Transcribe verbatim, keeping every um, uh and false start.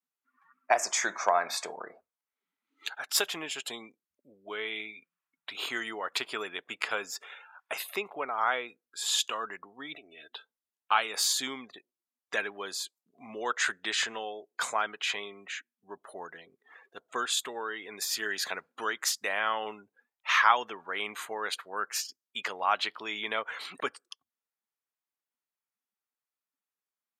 as a true crime story. That's such an interesting way to hear you articulate it, because I think when I started reading it, I assumed that it was more traditional climate change reporting. The first story in the series kind of breaks down how the rainforest works ecologically, you know, but